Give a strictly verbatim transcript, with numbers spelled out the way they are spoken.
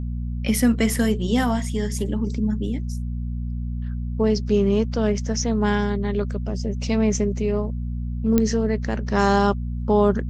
¿Eso empezó hoy día o ha sido así los últimos días? Pues vine toda esta semana, lo que pasa es que me he sentido muy sobrecargada por